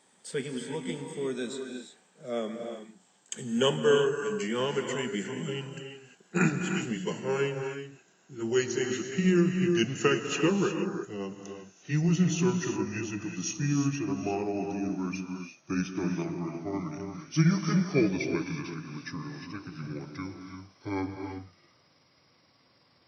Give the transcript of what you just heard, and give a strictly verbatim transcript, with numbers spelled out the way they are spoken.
So he was looking for this um, number and geometry behind, excuse me, behind the way things appear. He did in fact discover it. Uh, he was in search of a music of the spheres and a model of the universe based on number and harmony. So you can call this mechanistic and materialistic if you want to. Um,